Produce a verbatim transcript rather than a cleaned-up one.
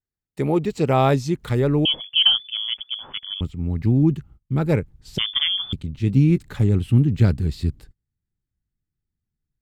تِمو دِژ راے زِ خیل اوس موجود مگر جدید خیل سُند جد ٲسِتھ۔